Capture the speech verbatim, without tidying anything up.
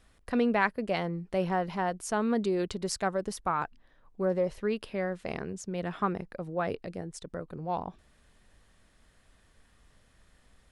Coming back again, they had had some ado to discover the spot where their three caravans made a hummock of white against a broken wall.